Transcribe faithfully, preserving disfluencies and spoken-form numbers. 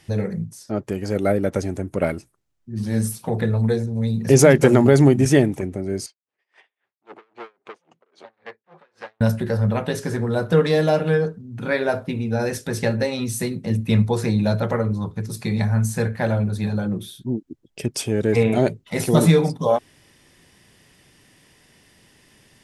de Lorentz. No, tiene que ser la dilatación temporal. Es como que el nombre es muy Exacto, el específico. nombre es muy diciente, entonces. Yo creo que, pues, por eso me- Una explicación rápida es que según la teoría de la re- relatividad especial de Einstein, el tiempo se dilata para los objetos que viajan cerca de la velocidad de la luz. mm, Qué chévere. Ah, Eh, qué Esto ha sido bonito. comprobado